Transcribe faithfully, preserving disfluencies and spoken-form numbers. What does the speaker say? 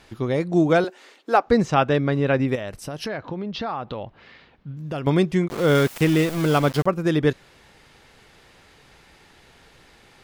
che è Google, l'ha pensata in maniera diversa, cioè ha cominciato dal momento in, eh, che le, la maggior parte delle persone